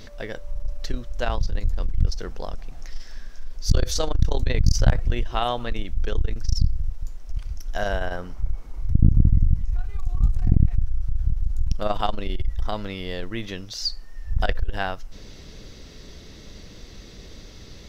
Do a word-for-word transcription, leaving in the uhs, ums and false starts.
I got two thousand income because they're blocking. So if someone told me exactly how many buildings um uh, how many how many uh, regions I could have,